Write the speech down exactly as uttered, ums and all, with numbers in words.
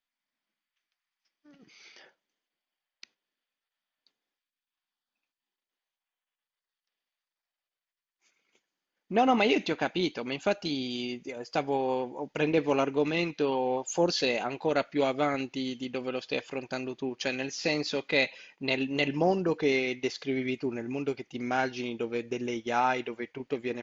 No, no, ma io ti ho capito, ma infatti eh, stavo, prendevo l'argomento forse ancora più avanti di dove lo stai affrontando tu, cioè nel senso che nel, nel mondo che descrivevi tu, nel mondo che ti immagini dove delle A I, dove tutto viene